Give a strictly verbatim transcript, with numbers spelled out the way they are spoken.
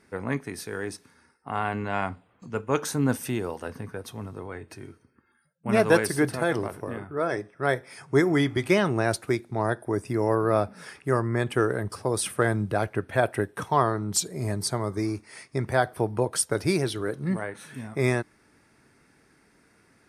a lengthy series on uh, the books in the field. I think that's one of the way to. One yeah, of the that's ways a good title for it. it. Yeah. Right, right. We we began last week, Mark, with your uh, your mentor and close friend, Doctor Patrick Carnes, and some of the impactful books that he has written. Right. Yeah. And